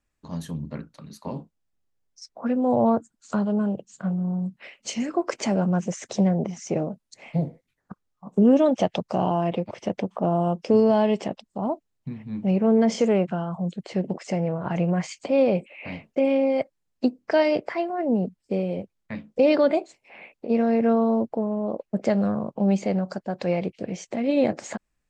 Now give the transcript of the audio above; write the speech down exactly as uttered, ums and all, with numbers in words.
関心を持たれてたんですか？これも、あれなんです。あの、中国茶がまず好きなんですよ。ウーロン茶とか、緑茶とか、プーアール茶とか、うんうん、いろんな種類が本当中国茶にはありまして、はい、で、一回台湾に行って、はい、英語でいろいろこう、お茶のお店の方とやり取りしたり、あと